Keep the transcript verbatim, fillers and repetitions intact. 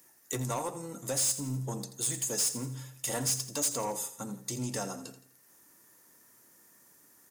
Im Norden, Westen und Südwesten grenzt das Dorf an die Niederlande.